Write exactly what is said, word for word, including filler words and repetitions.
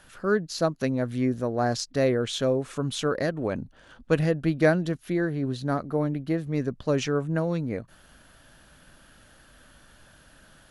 I've heard something of you the last day or so from Sir Edwin, but had begun to fear he was not going to give me the pleasure of knowing you.